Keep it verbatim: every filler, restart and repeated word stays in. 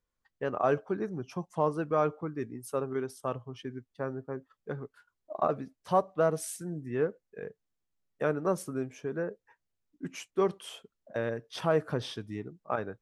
Yani alkol dedim de çok fazla bir alkol değil. İnsanı böyle sarhoş edip kendi kay- Ya abi tat versin diye e, yani nasıl diyeyim şöyle üç dört e, çay kaşığı diyelim. Aynen.